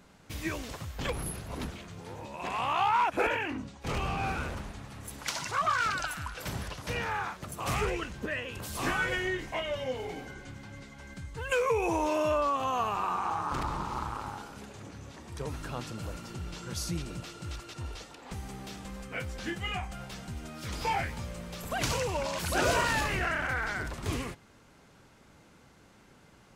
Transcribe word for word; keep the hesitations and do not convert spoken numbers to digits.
Don't contemplate. Proceed. Let's keep it up! Fight!